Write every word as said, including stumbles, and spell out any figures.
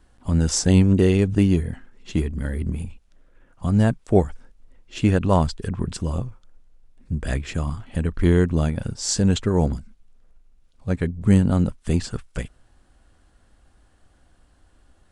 On the same day of the year she had married me. On that fourth she had lost Edward's love, and Bagshaw had appeared like a sinister omen, like a grin on the face of fate.